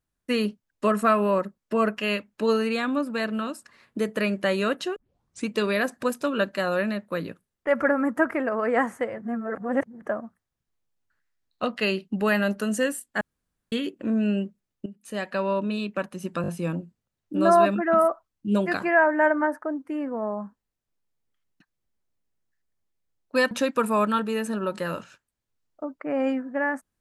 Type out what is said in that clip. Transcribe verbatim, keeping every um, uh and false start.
Sí, por favor, porque podríamos vernos de treinta y ocho si te hubieras puesto bloqueador en el cuello. Te prometo que lo voy a hacer, me lo prometo. Ok, bueno, entonces así mm, se acabó mi participación. Nos No, vemos pero yo nunca. quiero hablar más contigo. Cuídate mucho y por favor no olvides el bloqueador. Ok, gracias.